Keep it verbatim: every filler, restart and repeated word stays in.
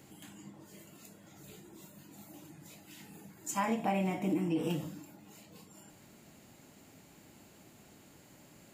Sali pa rin natin ang liig.